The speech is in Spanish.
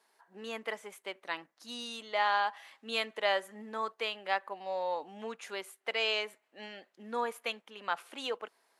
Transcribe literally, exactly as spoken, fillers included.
mientras esté tranquila, mientras no tenga como mucho estrés, mm, no esté en clima frío, porque